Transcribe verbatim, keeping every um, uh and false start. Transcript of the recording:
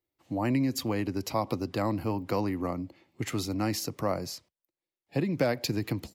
winding its way to the top of the downhill gully run, which was a nice surprise. Heading back to the complete